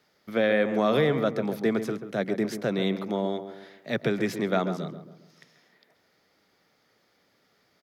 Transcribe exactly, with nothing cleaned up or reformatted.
ומוארים, ואתם עובדים אצל תאגידים סטניים כמו אפל, דיסני ואמזון.